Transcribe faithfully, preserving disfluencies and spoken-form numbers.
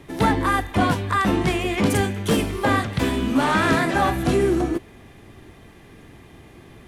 What I thought I needed to keep my mind off you.